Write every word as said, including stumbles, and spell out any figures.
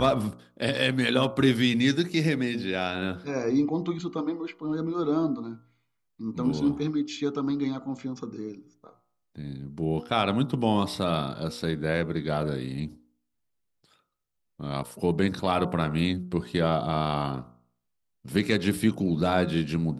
É, é melhor prevenir do que remediar, né? É, e enquanto isso também meu espanhol ia melhorando, né? Então isso me Boa. permitia também ganhar a confiança deles, tá? Entendi. Boa. Cara, muito bom essa, essa ideia. Obrigado aí, hein? Ah, ficou bem claro para mim, porque a, a... ver que a dificuldade de mudar